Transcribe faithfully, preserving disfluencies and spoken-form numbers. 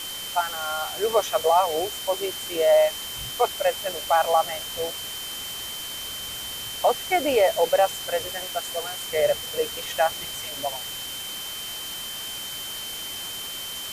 pána Ľuboša Blahu z pozície podpredsedu parlamentu. Odkedy je obraz prezidenta Slovenskej republiky štátnym symbolom?